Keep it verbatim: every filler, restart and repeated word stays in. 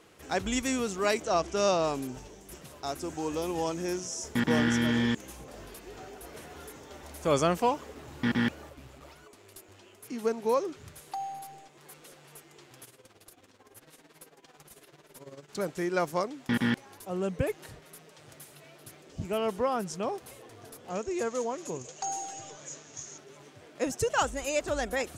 I believe it was right after um, Ato Bolan won his bronze medal. two thousand four? He won gold? twenty eleven? Olympic? He got a bronze, no? I don't think he ever won gold. It was two thousand eight Olympics.